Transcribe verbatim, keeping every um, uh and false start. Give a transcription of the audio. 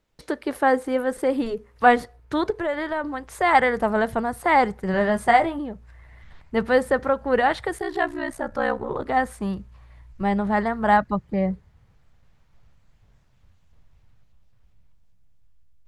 Tudo que fazia você rir. Mas tudo pra ele era muito sério, ele tava levando a sério, entendeu? Ele era serinho. Depois você procura, eu acho que você já viu esse ator em algum lugar assim. Mas não vai lembrar porque.